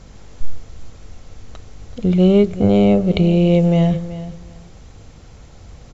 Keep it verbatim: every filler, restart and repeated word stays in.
летнее время